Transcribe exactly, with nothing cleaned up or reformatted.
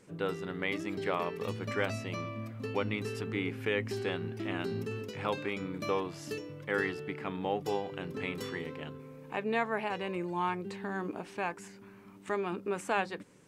does an amazing job of addressing what needs to be fixed and, and helping those areas become mobile and pain-free again. I've never had any long-term effects from a massage. It